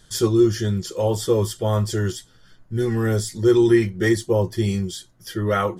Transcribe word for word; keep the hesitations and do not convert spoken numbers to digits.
Solutions also sponsors numerous Little League baseball teams throughout